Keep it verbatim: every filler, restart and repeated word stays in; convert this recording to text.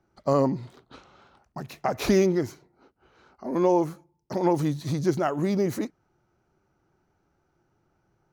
Um, my, our king is, I don't know if, I don't know if he, he's just not reading.